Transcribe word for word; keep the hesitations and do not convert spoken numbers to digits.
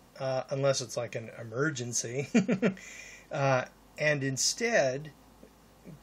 uh, unless it's like an emergency. uh, and instead